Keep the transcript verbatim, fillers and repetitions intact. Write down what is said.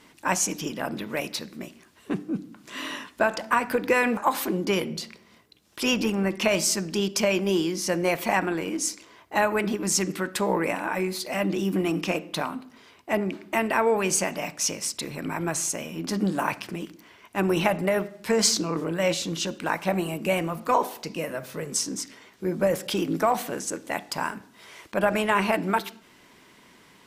I said he'd underrated me. But I could go, and often did, pleading the case of detainees and their families uh, when he was in Pretoria, I used, and even in Cape Town. And, and I always had access to him, I must say. He didn't like me. And we had no personal relationship like having a game of golf together, for instance. We were both keen golfers at that time. But I mean, I had much